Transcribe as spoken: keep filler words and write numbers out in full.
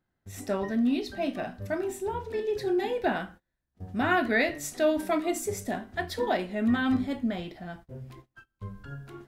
stole the newspaper from his lovely little neighbour. Margaret stole from her sister a toy her mum had made her.